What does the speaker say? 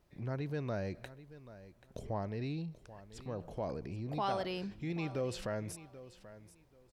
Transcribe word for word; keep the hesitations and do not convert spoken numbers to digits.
not even like not even like quantity, quantity. It's more of quality. You need quality. That, you need those friends.